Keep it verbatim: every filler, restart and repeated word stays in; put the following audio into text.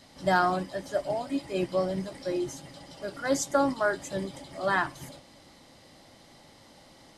down at the only table in the place, the crystal merchant laughed.